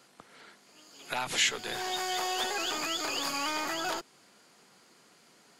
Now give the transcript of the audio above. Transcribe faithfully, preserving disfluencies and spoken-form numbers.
رفع شده.